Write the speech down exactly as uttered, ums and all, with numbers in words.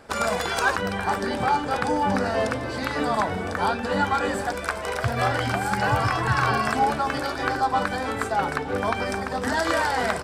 Agripanda pure, Cino, Andrea Maresca, Maurizio, il tuo minuti della partenza, complimenti a lei.